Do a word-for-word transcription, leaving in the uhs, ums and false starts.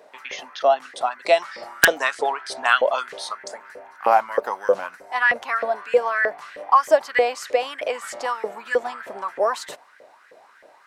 time and time again, and therefore it's now owed something. I'm Marco Werman. And I'm Carolyn Beeler. Also today, Spain is still reeling from the worst